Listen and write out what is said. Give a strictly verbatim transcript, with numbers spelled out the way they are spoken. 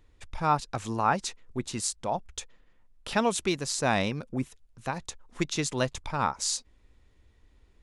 part of light which is stopped cannot be the same with that which is let pass.